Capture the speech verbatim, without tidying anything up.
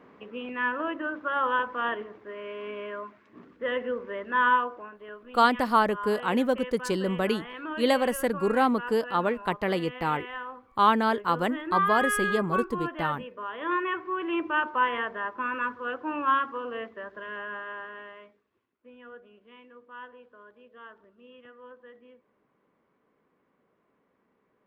e que na luz do sol apareceu. காந்தஹாருக்கு அணிவகுத்து செல்லும்படி இளவரசர் குர்ராமுக்கு அவள் கட்டளையிட்டாள். ஆனால் அவன் அவ்வாறு செய்ய மறுத்துவிட்டான்.